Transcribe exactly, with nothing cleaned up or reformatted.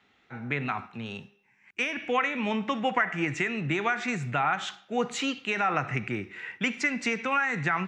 থাকবেন আপনি। এরপরে মন্তব্য পাঠিয়েছেন দেবাশিস দাস কোচি কেরালা থেকে, লিখছেন চেতনায় জাম